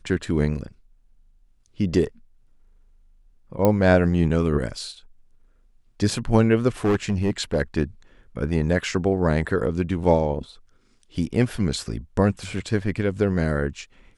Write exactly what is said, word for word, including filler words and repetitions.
to England. He did. Oh, madam, you know the rest. Disappointed of the fortune he expected by the inexorable rancor of the Duvals, he infamously burnt the certificate of their marriage